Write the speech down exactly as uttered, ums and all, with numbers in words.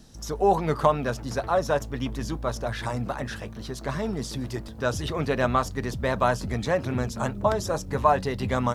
zu Ohren gekommen, dass dieser allseits beliebte Superstar scheinbar ein schreckliches Geheimnis hütet, das sich unter der Maske des bärbeißigen Gentlemans ein äußerst gewalttätiger Mann